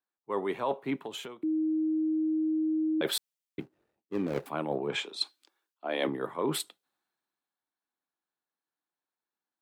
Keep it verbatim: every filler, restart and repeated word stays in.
where we help people show life in their final wishes. I am your host,